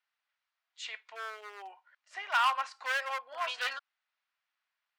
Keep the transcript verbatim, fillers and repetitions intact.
Tipo, sei lá, umas coisas, algumas vezes...